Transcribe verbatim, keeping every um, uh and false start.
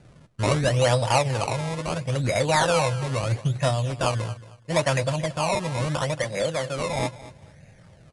mỗi lần nghe ông bảo ông lộn đó thì nó dễ quá đúng không? Nó rồi sao cái câu được. Cái này câu này con không có số, nhưng mà ông có tìm hiểu rồi tôi đúng không?